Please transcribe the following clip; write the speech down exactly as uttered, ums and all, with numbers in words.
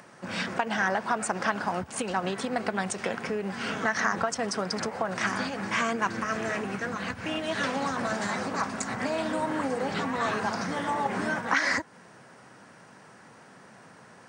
ปัญหาและความสำคัญของสิ่งเหล่านี้ที่มันกำลังจะเกิดขึ้นนะคะก็เชิญชวนทุกๆคนค่ะเห็นแพนแบบตามงานอย่างนี้ตลอดแฮปปี้ไหมคะเวลามางานที่แบบได้ร่วมมือได้ทำอะไรแบบเพื่อโลกเพื่อ